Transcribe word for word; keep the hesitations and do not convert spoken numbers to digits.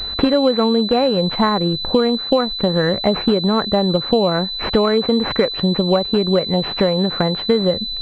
Peter was only gay and chatty, pouring forth to her, as he had not done before, stories and descriptions of what he had witnessed during the French visit.